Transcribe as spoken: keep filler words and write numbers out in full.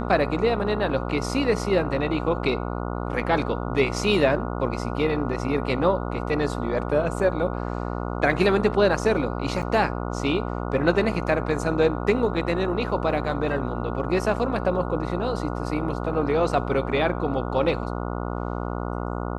para que el día de mañana los que sí decidan tener hijos, que recalco, decidan, porque si quieren decidir que no, que estén en su libertad de hacerlo, tranquilamente pueden hacerlo y ya está, ¿sí? Pero no tenés que estar pensando en tengo que tener un hijo para cambiar el mundo, porque de esa forma estamos condicionados y seguimos estando obligados a procrear como conejos.